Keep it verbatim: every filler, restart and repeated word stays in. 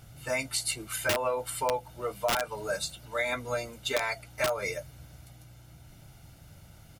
thanks to fellow folk revivalist Rambling Jack Elliott.